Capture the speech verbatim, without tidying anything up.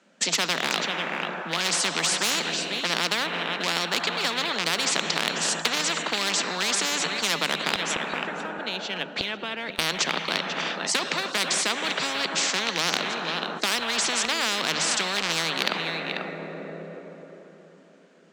each other out. One is super sweet, and the other, well, they can be a little nutty sometimes. It is, of course, Reese's Peanut Butter Cups. A perfect combination of peanut butter and chocolate. So perfect, some would call it true love. Find Reese's now at a store near you.